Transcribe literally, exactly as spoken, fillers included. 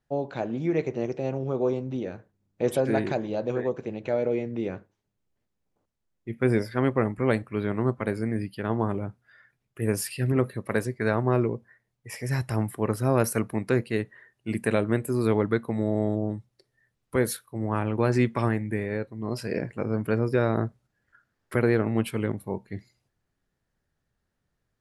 calibre que tiene que tener un juego hoy en día. Esta es la Sí. calidad de juego que tiene que haber hoy en día. Y pues es que a mí, por ejemplo, la inclusión no me parece ni siquiera mala. Pero es que a mí lo que me parece que sea malo es que sea tan forzado hasta el punto de que literalmente eso se vuelve como, pues, como algo así para vender. No sé, las empresas ya perdieron mucho el enfoque.